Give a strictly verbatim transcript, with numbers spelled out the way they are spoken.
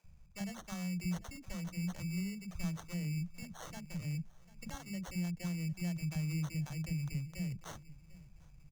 Satisfying these two forces and moving across waves, each separately, without mixing up one with the other by region identity states.